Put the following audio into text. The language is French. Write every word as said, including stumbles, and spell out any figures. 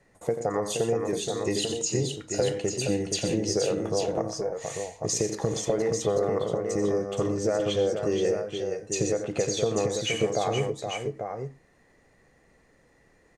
En fait, tu as mentionné des, des outils euh, que tu utilises euh, pour euh, essayer de contrôler ton, ton, ton usage de ces applications. Moi aussi, je fais pareil.